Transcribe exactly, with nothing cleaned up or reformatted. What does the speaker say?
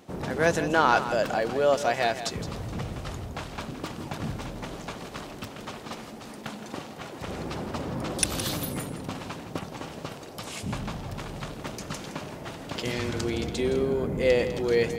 I'd rather not, but I will if I have to. Can we do it with